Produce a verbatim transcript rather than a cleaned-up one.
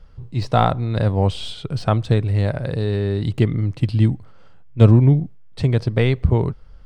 i starten af vores samtale her øh, igennem dit liv. Når du nu tænker tilbage på